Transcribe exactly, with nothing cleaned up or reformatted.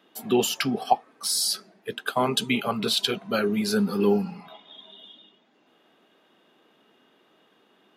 those two hawks, it can't be understood by reason alone.